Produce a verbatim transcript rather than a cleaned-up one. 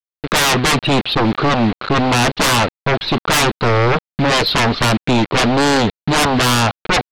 เก้าได้ถีบสูงขึ้นขึ้นมาจากหกสิบเก้าโตเมื่อ สองถึงสาม ปีก่อนนี้ย้อนว่าพวก